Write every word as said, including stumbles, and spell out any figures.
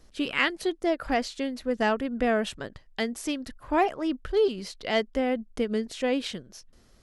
She answered their questions without embarrassment and seemed quietly pleased at their demonstrations.